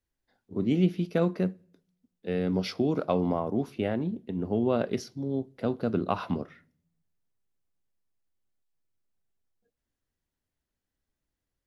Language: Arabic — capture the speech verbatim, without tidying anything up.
قولي لي في كوكب آآ مشهور أو معروف يعني إن هو اسمه كوكب الأحمر.